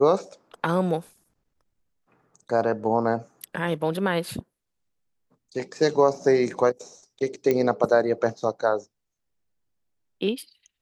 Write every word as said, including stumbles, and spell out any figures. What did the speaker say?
Gosta? Amo. Cara, é bom, né? Ai, bom demais. O que que você gosta aí? Quais... O que que tem aí na padaria perto da sua casa? Ixi.